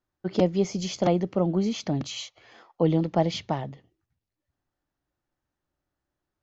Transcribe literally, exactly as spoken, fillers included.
que havia se distraído por alguns instantes, olhando para a espada.